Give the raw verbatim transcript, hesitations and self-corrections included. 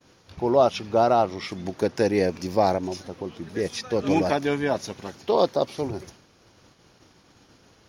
Cu luat și garajul și bucătărie de vară, am avut acolo pe beci, tot. Munca de o viață, practic. Tot, absolut.